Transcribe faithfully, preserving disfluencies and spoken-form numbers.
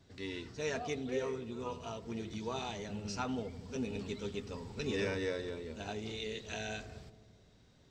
Okay. Saya yakin beliau juga uh, punya jiwa yang hmm. sama kan dengan kita-kita. Kan ya? Ya, ya, ya, ya. Dari uh,